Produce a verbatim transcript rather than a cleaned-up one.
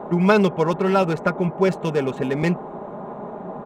El humano, por otro lado, está compuesto de los elementos